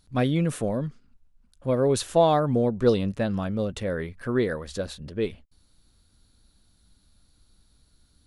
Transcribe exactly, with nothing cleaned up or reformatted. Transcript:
My uniform, however, was far more brilliant than my military career was destined to be.